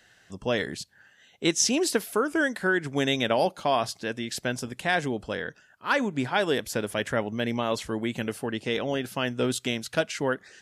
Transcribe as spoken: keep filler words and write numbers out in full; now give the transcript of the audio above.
the players. It seems to further encourage winning at all costs at the expense of the casual player. I would be highly upset if I traveled many miles for a weekend of forty K only to find those games cut short